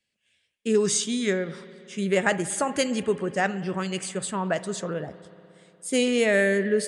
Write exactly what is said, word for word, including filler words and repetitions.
Et aussi, euh, tu y verras des centaines d'hippopotames durant une excursion en bateau sur le lac. C'est euh, le